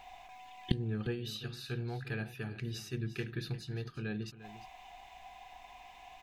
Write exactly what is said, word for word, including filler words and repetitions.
Ils ne réussirent seulement qu'à la faire glisser de quelques centimètres la lessive.